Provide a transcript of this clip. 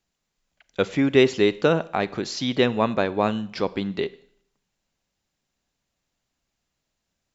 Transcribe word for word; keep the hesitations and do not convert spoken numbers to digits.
A few days later I could see them one by one dropping dead.